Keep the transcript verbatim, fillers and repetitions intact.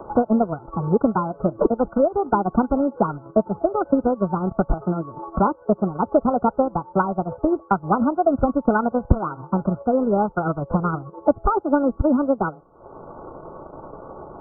in the works, and you can buy it too. It was created by the company Xiaomi. It's a single-seater designed for personal use. Plus, it's an electric helicopter that flies at a speed of one hundred twenty kilometers per hour and can stay in the air for over ten hours. Its price is only three hundred dollars.